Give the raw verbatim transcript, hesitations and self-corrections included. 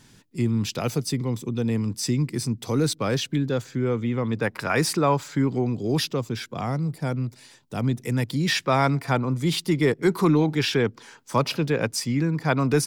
im Stahlverzinkungsunternehmen Zink ist ein tolles Beispiel dafür, wie man mit der Kreislaufführung Rohstoffe sparen kann, damit Energie sparen kann und wichtige ökologische Fortschritte erzielen kann. Und das